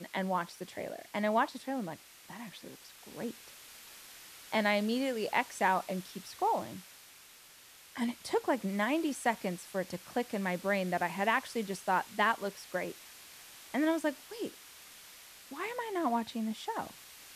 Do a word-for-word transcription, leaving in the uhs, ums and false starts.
and watch the trailer. And I watch the trailer, I'm like, that actually looks great. And I immediately X out and keep scrolling. And it took like ninety seconds for it to click in my brain that I had actually just thought, that looks great. And then I was like, wait, why am I not watching the show?